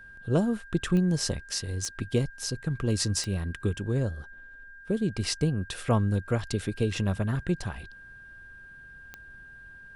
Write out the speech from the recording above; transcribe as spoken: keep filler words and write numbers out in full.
Love between the sexes begets a complacency and goodwill, very distinct from the gratification of an appetite.